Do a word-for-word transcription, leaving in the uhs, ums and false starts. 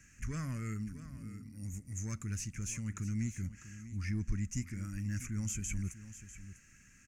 Toi, euh, on voit que la situation économique ou géopolitique a une influence sur notre